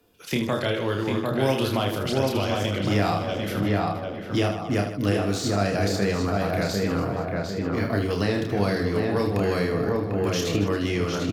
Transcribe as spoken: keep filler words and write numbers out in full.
Theme park I, or, or theme park World was my first. World was my first. Yeah, yeah, yeah, yeah. Land was. I, I say on my podcast, you know, are you a land boy? Are you a world boy? Or which team are you?